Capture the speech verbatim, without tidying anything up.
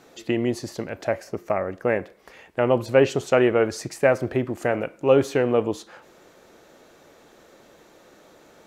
the immune system attacks the thyroid gland. Now, an observational study of over six thousand people found that low serum levels